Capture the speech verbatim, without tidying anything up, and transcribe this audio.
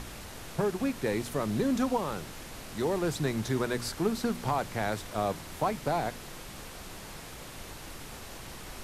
Heard weekdays from noon to one. You're listening to an exclusive podcast of Fight Back